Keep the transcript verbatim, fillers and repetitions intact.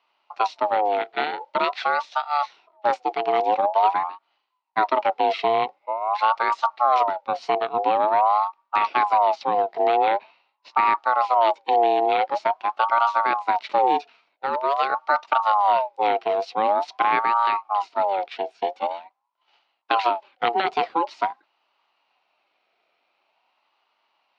Testovanie E trinásť sa vlastne tak radi robívame. Autorka píše, že to je sa túžba po sebe objavovaní, nachádzaní svojho kmeňa, snaha porozumieť iným, nejako sa kategorizovať, začleniť, alebo ide o potvrdenie nejakého svojho správania, myslenia či cítenia. Takže ak máte chuť sa